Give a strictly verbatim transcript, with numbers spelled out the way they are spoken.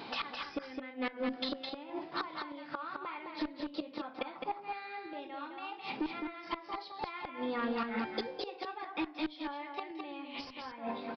تقصیر من نبود که حالا میخوام براتون یک کتاب بخونم به نام من از پسش برمیآیم. این کتاب از انتشارات مهرسایه.